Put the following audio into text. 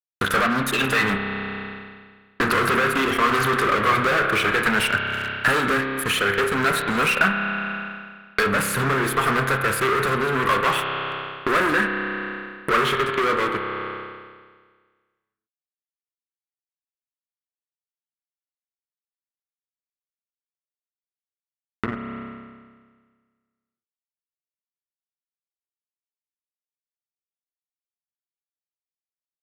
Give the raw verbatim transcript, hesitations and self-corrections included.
طبعا عندي سؤال تاني، انت قلت دلوقتي حوار نسبة الارباح ده في الشركات الناشئة، هل ده في الشركات النفس الناشئة بس هم اللي بيسمحوا ان انت كسي او تاخد نسبة من الارباح ولا ولا الشركات الكبيرة برضه؟